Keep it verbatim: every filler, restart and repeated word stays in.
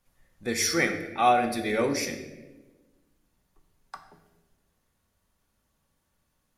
the shrimp out into the ocean.